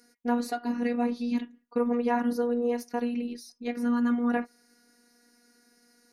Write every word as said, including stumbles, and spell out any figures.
На високих гривах гір, кругом яру зеленіє старий ліс, як зелене море.